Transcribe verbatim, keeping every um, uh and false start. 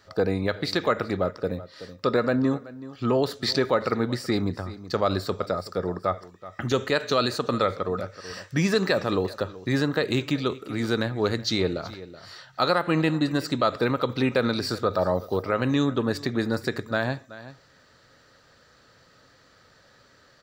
करें या पिछले क्वार्टर की बात करें तो रेवेन्यू लॉस पिछले क्वार्टर में भी सेम ही था, चवालीस सौ पचास करोड़ का, जब क्या चवालीस सौ पंद्रह करोड़ है। रीजन क्या था लॉस का? रीजन का एक ही रीजन है, वो है जीएलआर। अगर आप इंडियन बिजनेस की बात करें, मैं कंप्लीट एनालिसिस बता रहा हूं आपको, रेवेन्यू डोमेस्टिक बिजनेस से कितना है